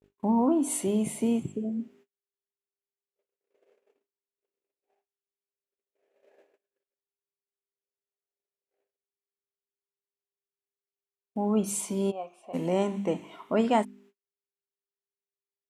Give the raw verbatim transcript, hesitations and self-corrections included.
Uy, sí, sí, sí. Uy, sí, excelente. Oiga,